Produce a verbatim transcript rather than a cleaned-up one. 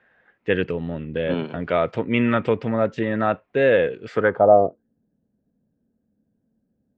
てると思うんで、うん、なんかとみんなと友達になって、それから